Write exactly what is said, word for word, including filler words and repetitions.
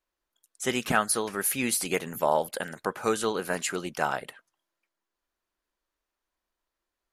City Council refused to get involved and the proposal eventually died.